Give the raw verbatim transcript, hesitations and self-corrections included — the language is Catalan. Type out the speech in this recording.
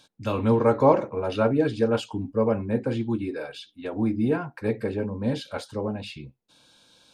Del meu record, les àvies ja les comproven netes i bullides, i avui dia crec que ja només es troben així.